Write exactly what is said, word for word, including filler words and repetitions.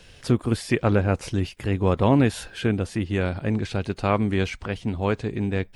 So grüßt Sie alle herzlich Gregor Dornis. Schön, dass Sie hier eingeschaltet haben. Wir sprechen heute in der